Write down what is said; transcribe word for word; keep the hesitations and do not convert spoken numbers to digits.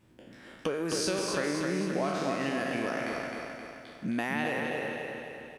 But it was so crazy watching the internet be like, mad at